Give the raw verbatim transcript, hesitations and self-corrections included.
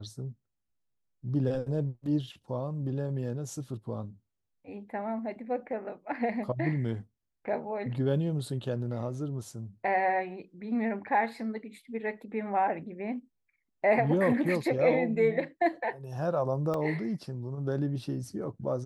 yaparsın. Bilene bir puan, bilemeyene sıfır puan. İyi tamam hadi bakalım. Kabul mü? Kabul. Güveniyor musun kendine? Hazır mısın? Ee, bilmiyorum karşımda güçlü bir rakibim var gibi. Ee, bu Yok konuda yok çok ya, o emin değilim. yani her alanda olduğu için bunun belli bir şeysi yok. Bazen